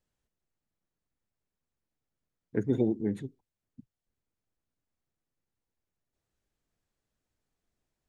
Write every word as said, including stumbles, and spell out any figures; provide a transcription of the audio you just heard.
Es que son-